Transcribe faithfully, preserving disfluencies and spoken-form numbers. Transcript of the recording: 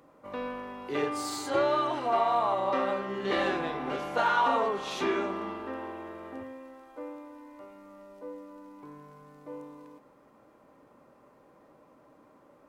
It's so hard living without you.